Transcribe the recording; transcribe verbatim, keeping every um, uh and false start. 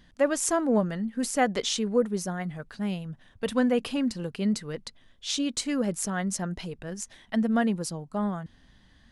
There was some woman who said that she would resign her claim, but when they came to look into it, she too had signed some papers, and the money was all gone.